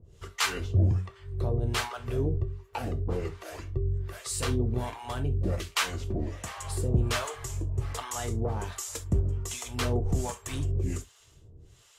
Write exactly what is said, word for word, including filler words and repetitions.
Yes, boy. Calling on my dude. I'm a bad boy. Say you want money. Got a dance, boy. Say no. I'm like, why? Do you know who I be? Yeah.